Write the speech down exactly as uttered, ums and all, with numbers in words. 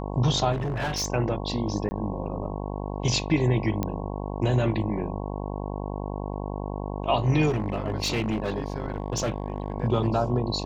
Bu saydığım her stand-upçıyı izledim bu arada. Hiçbirine gülmedim. Neden bilmiyorum. Anlıyorum da hani şey değil hani. Mesela göndermeli